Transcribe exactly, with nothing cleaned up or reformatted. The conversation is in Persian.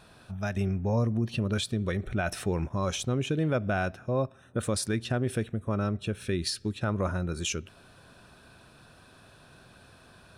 اولین بار بود که ما داشتیم با این پلتفرم ها آشنا می شدیم و بعدها به فاصله کمی فکر می کنم که فیسبوک هم راه اندازی شد.